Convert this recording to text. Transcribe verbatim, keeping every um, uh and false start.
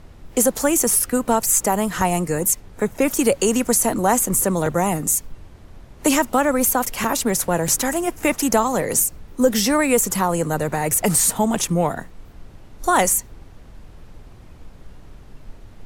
is a place to scoop up stunning high-end goods for fifty to eighty percent less than similar brands. They have buttery soft cashmere sweaters starting at fifty dollars, luxurious Italian leather bags, and so much more. Plus,